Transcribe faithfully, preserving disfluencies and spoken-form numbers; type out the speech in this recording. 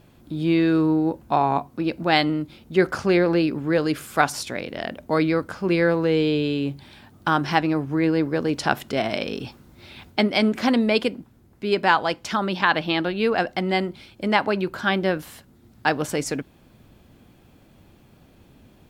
you are, when you're clearly really frustrated or you're clearly um, having a really, really tough day, and, and kind of make it be about like, tell me how to handle you. And then in that way you kind of, I will say sort of